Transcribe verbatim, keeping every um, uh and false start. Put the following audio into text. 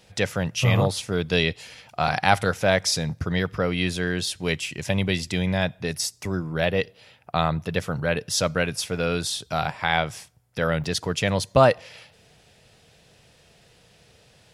different channels uh-huh. for the uh, After Effects and Premiere Pro users, which if anybody's doing that, it's through Reddit. Um, the different Reddit subreddits for those uh, have their own Discord channels. But